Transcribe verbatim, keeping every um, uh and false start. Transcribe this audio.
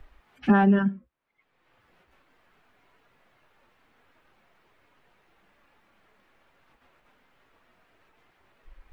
أنا